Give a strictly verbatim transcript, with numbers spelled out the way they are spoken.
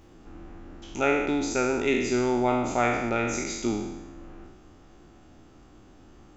nine two seven eight zero one five nine six two.